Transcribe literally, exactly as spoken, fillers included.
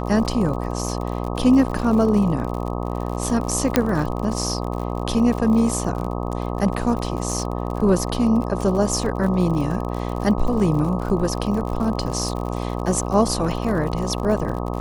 Antiochus, king of Carmelina, Sampsigeratnus, king of Emesa, and Cotys, who was king of the Lesser Armenia, and Polemo, who was king of Pontus, as also Herod his brother,